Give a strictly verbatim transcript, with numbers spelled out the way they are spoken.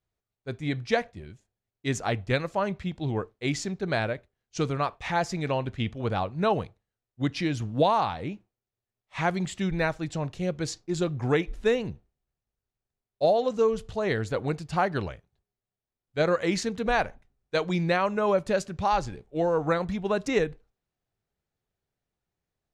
that the objective is identifying people who are asymptomatic so they're not passing it on to people without knowing, which is why having student athletes on campus is a great thing. All of those players that went to Tigerland that are asymptomatic, that we now know have tested positive or around people that did,